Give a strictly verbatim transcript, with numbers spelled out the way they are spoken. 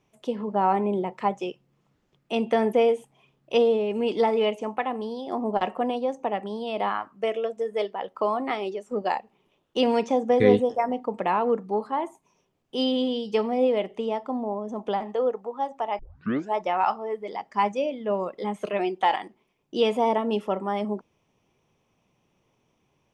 que jugaban en la calle. Entonces, eh, mi la diversión para mí, o jugar con ellos, para mí era verlos desde el balcón a ellos jugar. Y muchas veces Okey. ella me compraba burbujas, y yo me divertía como soplando burbujas para que allá abajo desde la calle lo las reventaran. Y esa era mi forma de jugar.